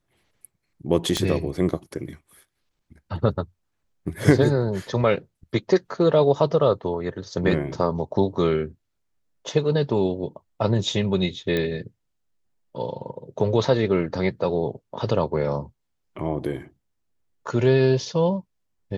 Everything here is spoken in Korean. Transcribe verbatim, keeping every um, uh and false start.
멋지시다고 네. 생각되네요. 요새는 정말 빅테크라고 하더라도 예를 들어서 네, 메타, 뭐 구글 최근에도 아는 지인분이 이제 어, 공고사직을 당했다고 하더라고요. 어, 네, 그래서 네,